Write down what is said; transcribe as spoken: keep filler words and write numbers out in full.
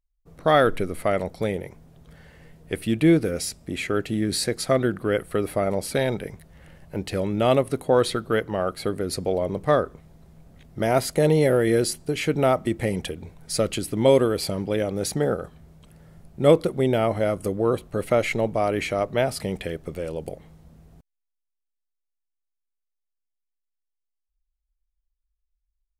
prior to the final cleaning. If you do this, be sure to use six hundred grit for the final sanding, until none of the coarser grit marks are visible on the part. Mask any areas that should not be painted, such as the motor assembly on this mirror. Note that we now have the Worth Professional Body Shop masking tape available.